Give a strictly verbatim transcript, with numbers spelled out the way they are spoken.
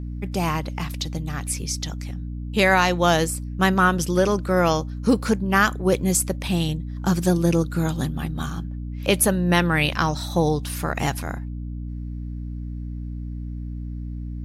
her dad after the Nazis took him. Here I was, my mom's little girl, who could not witness the pain of the little girl in my mom. It's a memory I'll hold forever.